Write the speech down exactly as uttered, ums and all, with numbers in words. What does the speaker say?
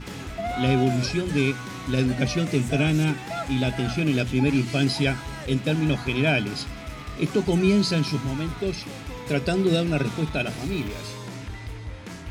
la evolución de la educación temprana y la atención en la primera infancia en términos generales. Esto comienza en sus momentos tratando de dar una respuesta a las familias.